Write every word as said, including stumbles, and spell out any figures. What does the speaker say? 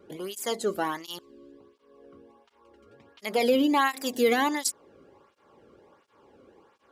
Luisa Giovanni. Në Galerinë e Artit Tiranës